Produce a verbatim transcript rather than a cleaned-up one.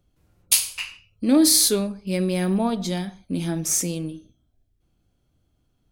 Nusu ya mia moja ni hamsini.